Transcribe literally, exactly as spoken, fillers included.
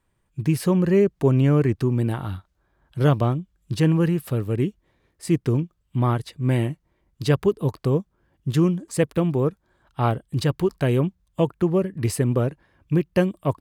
ᱫᱤᱥᱚᱢ ᱨᱮ ᱯᱳᱱᱭᱟ ᱨᱤᱛᱩ ᱢᱮᱱᱟᱜᱼᱟ ᱾ ᱨᱟᱵᱟᱝ ᱡᱟᱱᱩᱣᱟᱨᱤᱼᱯᱷᱮᱵᱨᱩᱣᱟᱨᱤ, ᱥᱤᱛᱩᱝ ᱢᱟᱨᱪᱼᱢᱮ, ᱡᱟᱹᱯᱩᱫ ᱚᱠᱛᱚ ᱡᱩᱱᱼᱥᱮᱯᱴᱮᱢᱵᱚᱨ ᱟᱨ ᱡᱟᱹᱯᱩᱫ ᱛᱟᱭᱚᱢ ᱚᱠᱴᱳᱵᱚᱨᱼᱰᱤᱥᱮᱢᱵᱚᱨ ᱾ ᱢᱤᱫᱴᱟᱝ